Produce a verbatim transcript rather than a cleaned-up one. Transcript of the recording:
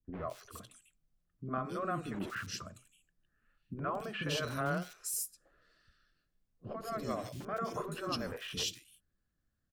یافت کنید. ممنونم که گوش میکنید. نام شعر هست خدایا مرا کجا نوشته ای؟